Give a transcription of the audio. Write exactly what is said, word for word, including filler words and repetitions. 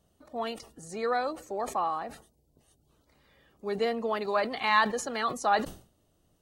point zero four five. We're then going to go ahead and add this amount inside